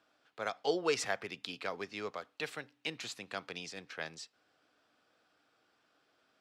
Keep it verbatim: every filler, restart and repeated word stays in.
but are always happy to geek out with you about different interesting companies and trends.